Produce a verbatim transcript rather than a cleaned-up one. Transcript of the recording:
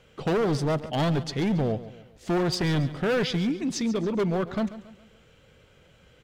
Cole is left on the table for Sam Kerr. She even seemed a little bit more comfortable.